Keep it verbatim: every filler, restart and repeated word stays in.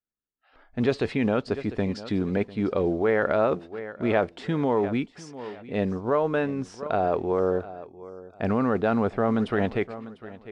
And just a few notes, a few things to make you aware of. We have two more weeks in Romans, uh, we're, and when we're done with Romans, we're going to take